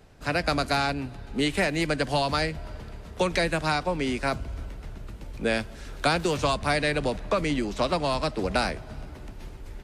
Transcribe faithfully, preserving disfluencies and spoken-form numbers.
คณะกรรมการมีแค่นี้มันจะพอไหมกลไกสภาก็มีครับนะการตรวจสอบภายในระบบก็มีอยู่สตงก็ตรวจได้